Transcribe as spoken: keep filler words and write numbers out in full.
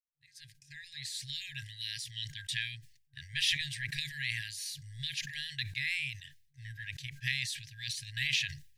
Things have clearly slowed in the last month or two, and Michigan's recovery has much ground to gain in order to keep pace with the rest of the nation.